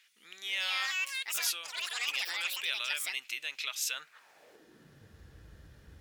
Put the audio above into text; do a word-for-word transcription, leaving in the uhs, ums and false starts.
Ja, alltså, inga dåliga spelare, men inte i den klassen.